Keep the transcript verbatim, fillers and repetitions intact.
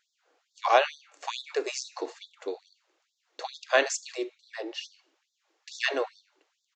Vor allem folgende Risikofaktoren: Tod eines geliebten Menschen, Trennung,